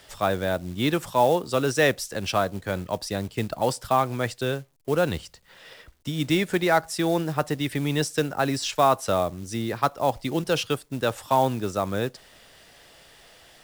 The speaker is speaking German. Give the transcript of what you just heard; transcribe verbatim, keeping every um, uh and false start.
frei werden. Jede Frau solle selbst entscheiden können, ob sie ein Kind austragen möchte oder nicht. Die Idee für die Aktion hatte die Feministin Alice Schwarzer. Sie hat auch die Unterschriften der Frauen gesammelt.